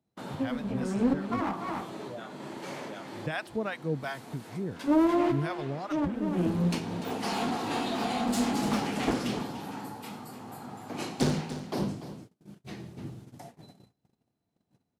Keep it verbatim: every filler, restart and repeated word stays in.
Haven't necessarily. Yeah. Yeah. That's what I go back to here. You have a lot of people.